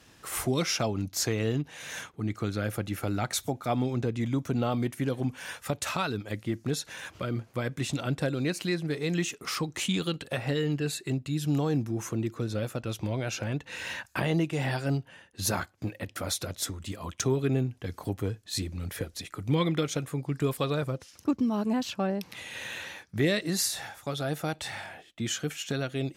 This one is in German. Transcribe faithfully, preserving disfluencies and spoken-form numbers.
Vorschauen zählen, wo Nicole Seifert die Verlagsprogramme unter die Lupe nahm, mit wiederum fatalem Ergebnis beim weiblichen Anteil. Und jetzt lesen wir ähnlich schockierend Erhellendes in diesem neuen Buch von Nicole Seifert, das morgen erscheint. Einige Herren sagten etwas dazu, die Autorinnen der Gruppe siebenundvierzig. Guten Morgen im Deutschlandfunk Kultur, Frau Seifert. Guten Morgen, Herr Scholl. Wer ist, Frau Seifert, die Schriftstellerin